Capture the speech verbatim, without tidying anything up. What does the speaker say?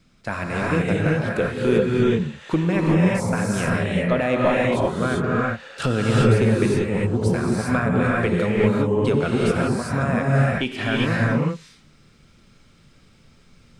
จากในเรื่องต่างๆที่เกิดขึ้นคุณแม่ของซาเมียก็ได้บอกผมว่าเธอเนี่ยรู้สึกเป็นห่วงลูกสาวมากๆเลยเป็นกังวลเกี่ยวกับลูกสาวมากๆอีกทั้ง